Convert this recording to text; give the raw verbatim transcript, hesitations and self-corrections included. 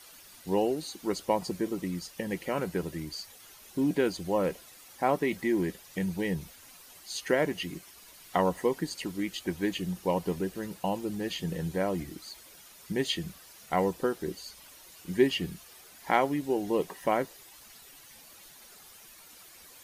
Roles, responsibilities, and accountabilities. Who does what, how they do it, and when. Strategy. Our focus to reach the vision while delivering on the mission and values. Mission. Our purpose. Vision. How we will look five